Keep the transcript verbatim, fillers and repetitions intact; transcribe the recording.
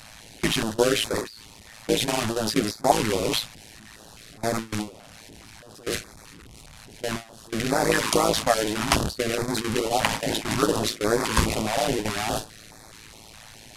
gives you a brush space. This one we're going to see the small drills. Um, you might have crossfires in them, so that means you get a lot of extra vertical storage and you come all the way out.